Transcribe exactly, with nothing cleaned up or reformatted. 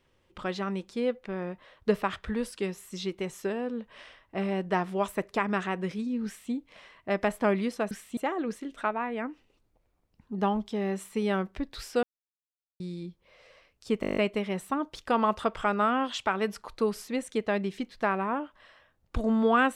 projet en équipe, euh, de faire plus que si j'étais seule, euh, d'avoir cette camaraderie aussi, euh, parce que c'est un lieu social aussi, le travail, hein? Donc, euh, c'est un peu tout ça qui, qui était intéressant. Puis comme entrepreneur, je parlais du couteau suisse, qui est un défi tout à l'heure. Pour moi,